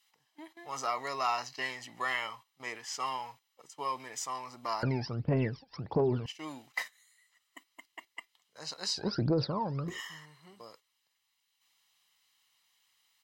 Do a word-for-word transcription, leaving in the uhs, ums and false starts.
Mm-hmm. Once I realized James Brown made a song, a twelve-minute song about I need some pants, some clothes, and shoes. that's, that's, that's a good song, man. Mm-hmm. But